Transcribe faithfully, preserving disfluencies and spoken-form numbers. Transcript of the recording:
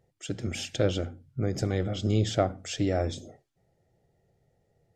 przy tym szczerze, no i co najważniejsza, przyjaźnie.